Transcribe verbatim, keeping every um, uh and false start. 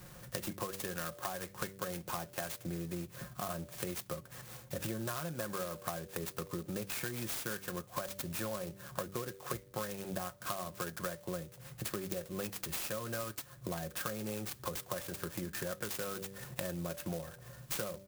that you posted in our private QuickBrain podcast community on Facebook. If you're not a member of our private Facebook group, make sure you search and request to join or go to quick brain dot com for a direct link. It's where you get links to show notes, live trainings, post questions for future episodes, and much more. So